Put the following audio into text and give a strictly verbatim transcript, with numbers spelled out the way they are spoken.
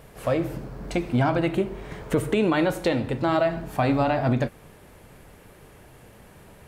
Five, ठीक। यहाँ पे देखिए फिफ्टीन माइनस टेन कितना आ रहा है, फाइव आ रहा है। अभी तक